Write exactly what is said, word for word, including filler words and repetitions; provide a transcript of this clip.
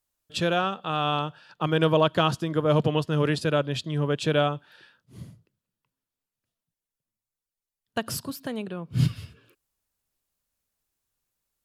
večera a, a jmenovala castingového pomocného režiséra dnešního večera. Tak zkuste někdo.